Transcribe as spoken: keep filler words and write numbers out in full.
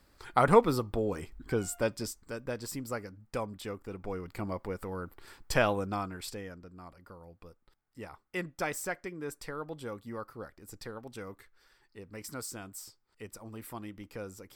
I would hope it's a boy, because that just that, that just seems like a dumb joke that a boy would come up with or tell and not understand, and not a girl. But yeah, in dissecting this terrible joke, you are correct. It's a terrible joke. It makes no sense. It's only funny because